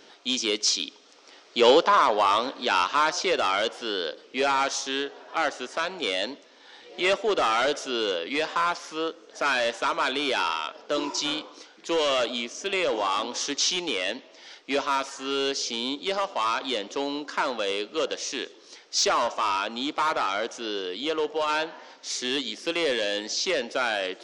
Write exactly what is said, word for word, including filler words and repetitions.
一节起，犹大王亚哈谢的儿子约阿施二十三年，耶户的儿子约哈斯在撒玛利亚登基，做以色列王十七年。约哈斯行耶和华眼中看为恶的事，效法尼巴的儿子耶罗波安，使以色列人陷在